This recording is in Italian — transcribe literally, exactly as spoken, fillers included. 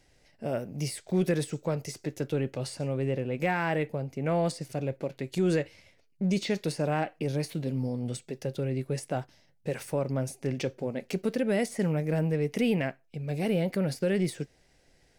uh, discutere su quanti spettatori possano vedere le gare, quanti no, se farle a porte chiuse. Di certo sarà il resto del mondo spettatore di questa performance del Giappone, che potrebbe essere una grande vetrina e magari anche una storia di successo.